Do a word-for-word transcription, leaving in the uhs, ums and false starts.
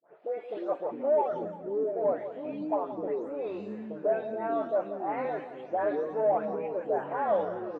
Thinking of a force or heat on the key, the amount of energy that's going into the house